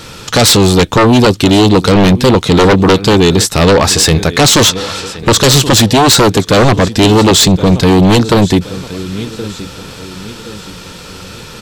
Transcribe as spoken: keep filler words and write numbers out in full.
casos de COVID adquiridos localmente, lo que eleva el brote del estado a sesenta casos. Los casos positivos se detectaron a partir de los cincuenta y un mil treinta y